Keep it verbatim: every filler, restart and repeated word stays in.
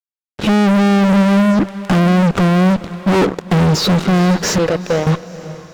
Singapore